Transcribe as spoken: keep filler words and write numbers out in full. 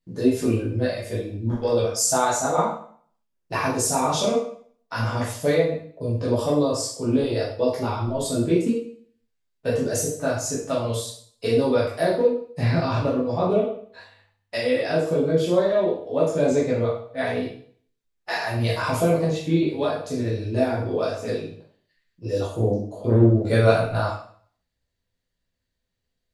ضيفوا الم... في المبادرة الساعة سبعة لحد الساعة عشرة. أنا حرفيا كنت بخلص كلية بطلع عم أوصل بيتي بتبقى ستة ستة ونص، يا دوبك آكل أحضر المحاضرة، آه، أدخل أنام شوية و- وأدخل أذاكر بقى يعني. يعني حرفيا ما كانش فيه وقت للعب ووقت ال- للخروج خروج وكده. أنا